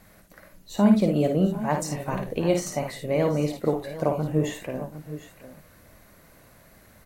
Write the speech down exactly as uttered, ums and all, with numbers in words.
Santjin jier lyn waard sy foar it earst seksueel misbrûkt troch in húsfreon.